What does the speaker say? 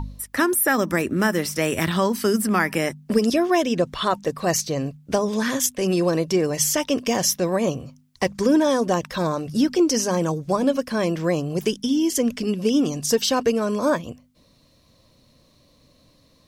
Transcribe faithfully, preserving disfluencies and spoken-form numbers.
Come celebrate Mother's Day at Whole Foods Market. When you're ready to pop the question, the last thing you want to do is second-guess the ring. At Blue Nile dot com, you can design a one-of-a-kind ring with the ease and convenience of shopping online.